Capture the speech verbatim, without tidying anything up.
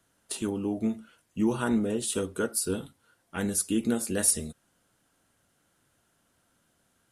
Theologen Johann Melchior Götze, eines Gegners Lessings.